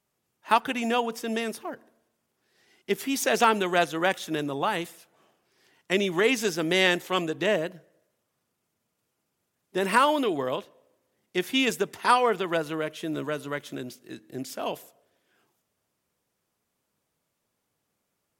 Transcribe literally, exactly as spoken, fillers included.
How could he know what's in man's heart? If he says, I'm the resurrection and the life, and he raises a man from the dead, then how in the world, if he is the power of the resurrection, the resurrection himself,